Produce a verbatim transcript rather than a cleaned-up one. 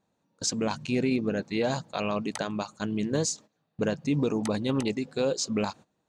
ke sebelah kiri berarti ya. Kalau ditambahkan minus berarti berubahnya menjadi ke sebelah